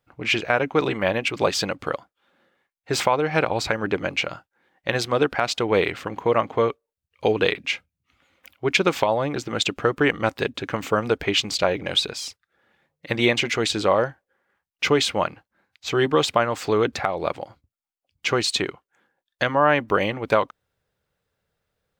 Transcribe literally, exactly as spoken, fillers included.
which is adequately managed with lisinopril. His father had Alzheimer's dementia, and his mother passed away from quote-unquote old age. Which of the following is the most appropriate method to confirm the patient's diagnosis? And the answer choices are: Choice one, cerebrospinal fluid tau level. Choice two, M R I brain without